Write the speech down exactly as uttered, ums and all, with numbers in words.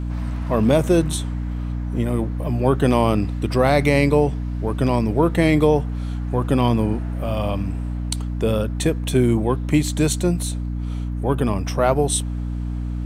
our methods. You know, I'm working on the drag angle, working on the work angle, working on the um, the tip to workpiece distance, working on travels.